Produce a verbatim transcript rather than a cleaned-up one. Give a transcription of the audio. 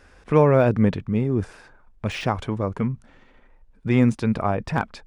Flora admitted me with a shout of welcome the instant I tapped.